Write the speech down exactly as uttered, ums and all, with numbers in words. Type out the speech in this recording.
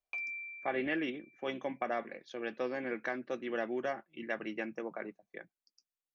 Farinelli fue incomparable, sobre todo en el canto di bravura y la brillante vocalización.